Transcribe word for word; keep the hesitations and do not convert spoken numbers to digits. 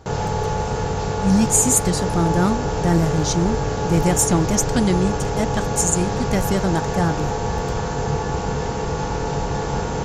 Il existe cependant, dans la région, des versions gastronomiques répartisées tout à fait remarquables.